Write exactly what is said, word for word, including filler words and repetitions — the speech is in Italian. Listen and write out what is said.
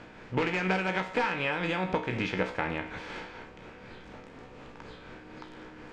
Volevi andare da Kafkania? Vediamo un po' che dice Kafkania.